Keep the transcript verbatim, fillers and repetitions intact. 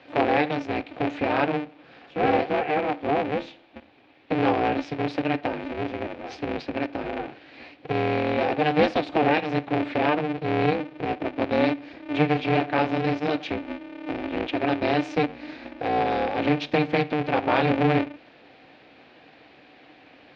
colegas, né, que confiaram que eu era Clóvis, e não, era o segundo secretário, o segundo secretário. E agradeço aos colegas que confiaram em mim, né, para poder dirigir a Casa Legislativa. A gente agradece, uh, a gente tem feito um trabalho ruim.